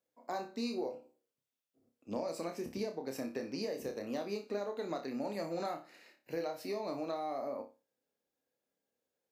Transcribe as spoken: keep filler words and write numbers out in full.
antiguo. No, eso no existía porque se entendía y se tenía bien claro que el matrimonio es una relación, es una